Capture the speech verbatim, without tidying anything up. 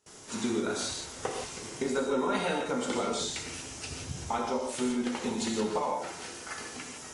to do with us is that when my hand comes close, I drop food into your bowl.